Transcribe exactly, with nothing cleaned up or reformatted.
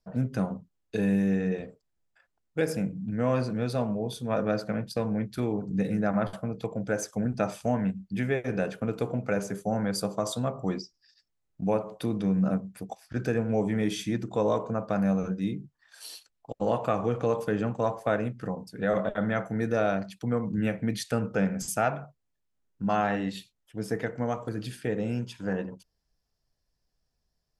Então, é, porque assim, meus, meus almoços ba- basicamente são muito, ainda mais quando eu tô com pressa e com muita fome, de verdade, quando eu tô com pressa e fome, eu só faço uma coisa. Boto tudo na, frito ali um ovinho mexido, coloco na panela ali, coloco arroz, coloco feijão, coloco farinha e pronto. É a é a minha comida, tipo, meu, minha comida instantânea, sabe? Mas se você quer comer uma coisa diferente, velho,